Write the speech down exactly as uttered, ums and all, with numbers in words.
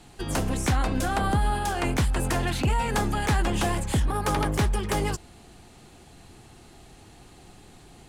Теперь со мной, ты скажешь ей, нам пора бежать. Мама в ответ только не...